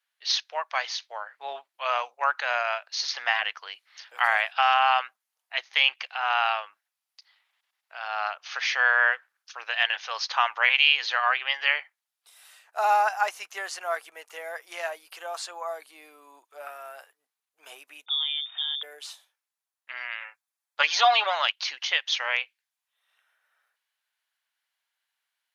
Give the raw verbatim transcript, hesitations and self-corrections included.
sport by sport. We'll uh, work uh, systematically. Okay. All right. Um, I think um, uh, for sure for the N F L's Tom Brady. Is there an argument there? Uh, I think there's an argument there. Yeah, you could also argue uh, maybe there's. Mm. But he's only won like two chips, right?